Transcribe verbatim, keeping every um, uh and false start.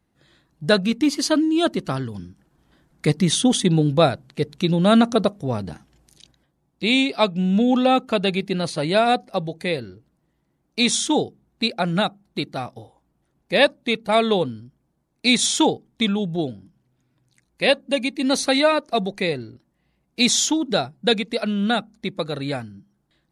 Dagiti sisan niya ti talon, ket ti susimong bat, ket kinunana kadakwada. Ti agmula kadagiti nasayat a bukel, isu ti anak ti tao. Ket ti talon, isu ti lubong. Ket dagiti nasayat a bukel, isuda dagiti anak ti pagarian.